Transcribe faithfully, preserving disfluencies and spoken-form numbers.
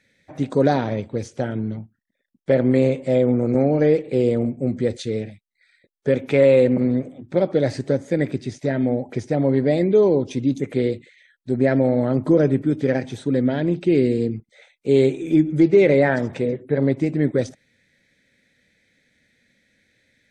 particolare quest'anno. Per me è un onore e un, un piacere, perché mh, proprio la situazione che, ci stiamo, che stiamo vivendo ci dice che dobbiamo ancora di più tirarci su le maniche e, e, e vedere anche, permettetemi questa